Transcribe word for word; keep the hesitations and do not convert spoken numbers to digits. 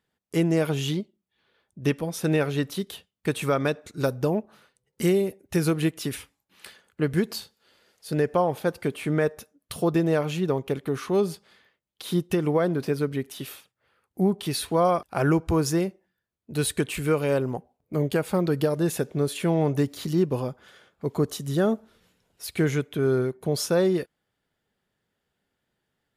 énergie, dépense énergétique que tu vas mettre là-dedans et tes objectifs. Le but, ce n'est pas en fait que tu mettes trop d'énergie dans quelque chose qui t'éloigne de tes objectifs ou qui soit à l'opposé de ce que tu veux réellement. Donc, afin de garder cette notion d'équilibre au quotidien, ce que je te conseille,